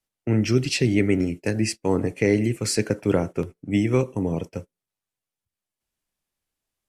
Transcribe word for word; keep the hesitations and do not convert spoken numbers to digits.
Un giudice yemenita dispone che egli fosse catturato, vivo o morto.